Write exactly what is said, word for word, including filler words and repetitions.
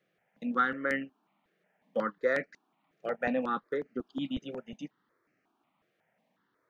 environment dot gate और मैंने वहाँ पे जो की दी थी वो दी थी